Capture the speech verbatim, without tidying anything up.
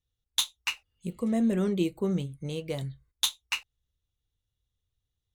ikumi emirundi ikumi n'igana.